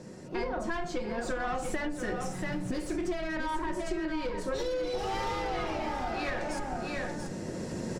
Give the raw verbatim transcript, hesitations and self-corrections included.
and touching. Those are all senses. Mister Potato has two of these. What are these? Ears. Ears.